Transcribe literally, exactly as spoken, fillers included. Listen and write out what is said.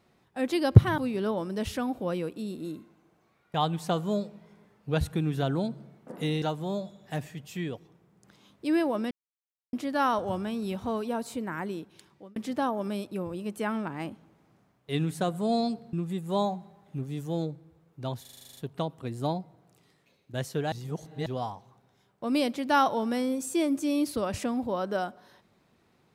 而这个盼赋予了我们的生活有意义。Car nous savons où est-ce que nous allons et nous avons un futur. 因为我们知道我们以后要去哪里，我们知道我们有一个将来。Et nous savons, nous vivons, nous vivons dans ce temps présent. Ben cela est une histoire. 我们也知道我们现今所生活的